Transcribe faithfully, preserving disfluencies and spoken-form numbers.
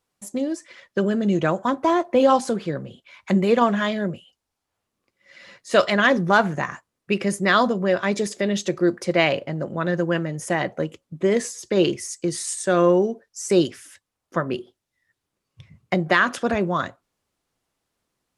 news, the women who don't want that, they also hear me and they don't hire me. So, and I love that because now the women, I just finished a group today and the, one of the women said, like, this space is so safe for me. And that's what I want.